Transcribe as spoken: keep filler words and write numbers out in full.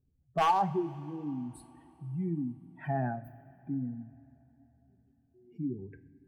By His wounds you have been healed.